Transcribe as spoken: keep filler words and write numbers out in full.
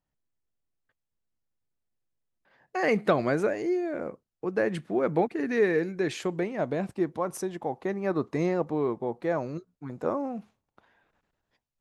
É, então, mas aí eh, o Deadpool é bom que ele, ele deixou bem aberto que pode ser de qualquer linha do tempo, qualquer um. Então,